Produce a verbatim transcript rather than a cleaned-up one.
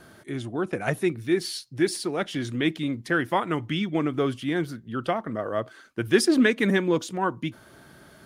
is worth it. I think this this selection is making Terry Fontenot be one of those G Ms that you're talking about, Rob, that this is making him look smart. Be-